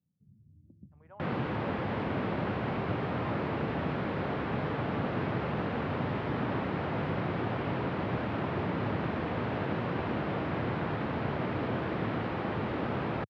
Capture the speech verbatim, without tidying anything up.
And we don't